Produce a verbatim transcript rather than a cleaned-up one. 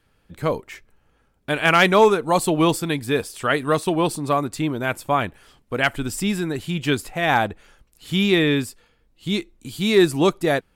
coach. And and I know that Russell Wilson exists, right? Russell Wilson's on the team, and that's fine. But after the season that he just had, he is he he is looked at